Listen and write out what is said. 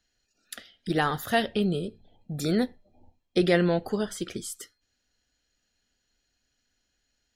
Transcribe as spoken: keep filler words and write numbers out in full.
Il a un frère aîné, Dean, également coureur cycliste.